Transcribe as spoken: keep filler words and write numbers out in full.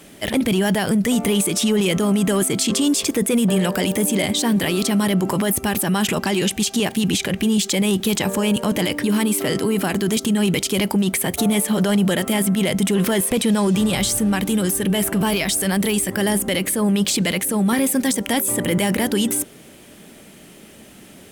În perioada întâi treizeci iulie două mii douăzeci și cinci, cetățenii din localitățile Șandra, Iecea Mare, Bucovăț, Parța-Maș, Localioș, Pișchia, Fibiș, Cărpiniș, Cenei, Checea, Foeni, Otelec, Iohannisfeld, Uivar, Dudești Noi, Bechere cu Mic, Satchinez, Hodoni, Bărăteaz, Bilet, Giulvăz, Peciu Nou, Diniaș, Sânt Martinul, Sârbesc, Variaș, Sân Andrei, Săcălaz, Berexău Mic și Berexău Mare sunt așteptați să predea gratuit